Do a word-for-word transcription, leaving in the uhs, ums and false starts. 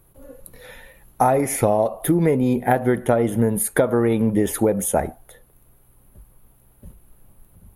I saw too many advertisements covering this website.